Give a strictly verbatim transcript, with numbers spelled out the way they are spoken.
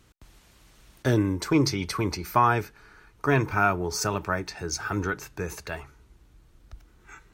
In twenty twenty-five, Grandpa will celebrate his hundredth birthday.